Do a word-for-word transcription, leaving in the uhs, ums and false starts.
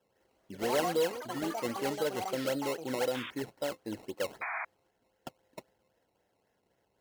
Y llegando, Lee encuentra que están dando una gran fiesta en su casa.